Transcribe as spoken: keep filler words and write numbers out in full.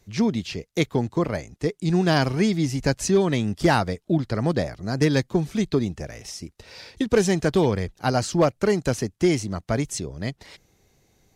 giudice e concorrente in una rivisitazione in chiave ultramoderna del conflitto di interessi. Il presentatore, alla sua trentasettesima apparizione,